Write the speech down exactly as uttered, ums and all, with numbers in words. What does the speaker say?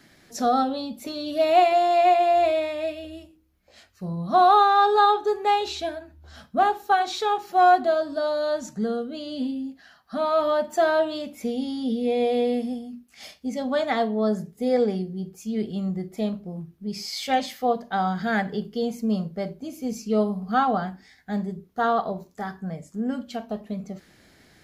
authority for all of the nation were fashioned for the Lord's glory. Authority. He said, when I was daily with you in the temple, we stretched forth our hand against me, but this is your hour and the power of darkness. Luke chapter twenty.